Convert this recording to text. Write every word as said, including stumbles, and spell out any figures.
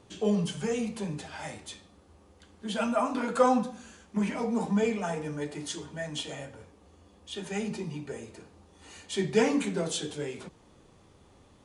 Ontwetendheid. Dus aan de andere kant moet je ook nog medelijden met dit soort mensen hebben. Ze weten niet beter. Ze denken dat ze het weten.